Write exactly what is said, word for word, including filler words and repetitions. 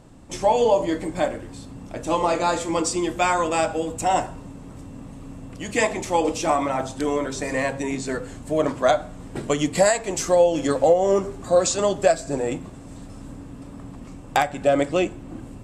Control over your competitors. I tell my guys from Monsignor Farrell that all the time. You can't control what Chaminade's doing or Saint Anthony's or Fordham Prep, but you can control your own personal destiny academically,